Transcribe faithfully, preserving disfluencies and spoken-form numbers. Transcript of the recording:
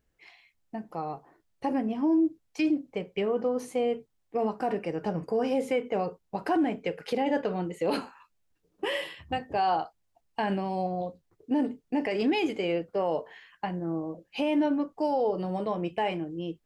なんか、多分日本人って平等性はわかるけど、多分公平性ってわ、わかんないっていうか嫌いだと思うんですよ。なんか、あのなん、なんかイメージで言うと、あの塀の向こうのものを見たいのに